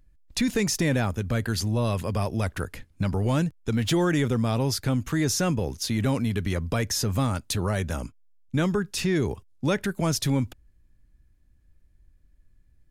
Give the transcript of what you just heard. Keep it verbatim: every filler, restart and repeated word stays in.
Two things stand out that bikers love about Lectric. Number one, the majority of their models come pre-assembled, so you don't need to be a bike savant to ride them. Number two, Lectric wants to imp-